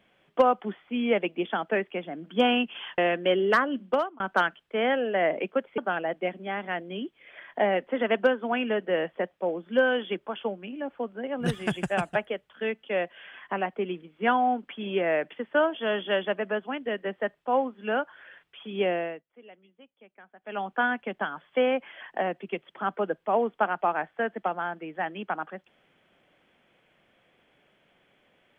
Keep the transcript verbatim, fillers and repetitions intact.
pop aussi, avec des chanteuses que j'aime bien. Euh, mais l'album en tant que tel, euh, écoute, c'est dans la dernière année. Euh, tu sais, j'avais besoin là, de cette pause-là. J'ai pas chômé, là, faut dire. Là. J'ai, j'ai fait un paquet de trucs euh, à la télévision. Puis, euh, puis c'est ça, je, je, j'avais besoin de, de cette pause-là. Puis, euh, tu sais, la musique, quand ça fait longtemps que tu en fais, euh, puis que tu prends pas de pause par rapport à ça, tu sais, pendant des années, pendant presque